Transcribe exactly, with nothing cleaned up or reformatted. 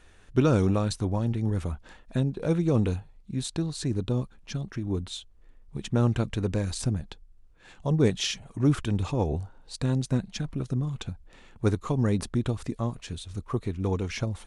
Below lies the winding river, and over yonder you still see the dark Chantry woods, which mount up to the bare summit, on which, roofed and whole, stands that chapel of the Martyr, where the comrades beat off the archers of the crooked Lord of Shalford.